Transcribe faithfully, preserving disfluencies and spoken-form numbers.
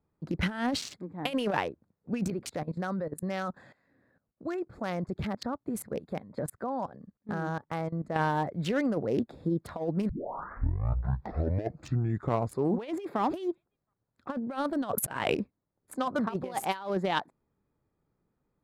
Thank you, Pash. Okay. Anyway, we did exchange numbers. Now, we plan to catch up this weekend, just gone. Mm. Uh, and uh, during the week, he told me... Come up to Newcastle. Where's he from? He, I'd rather not say. It's not the biggest... A couple biggest. of hours out.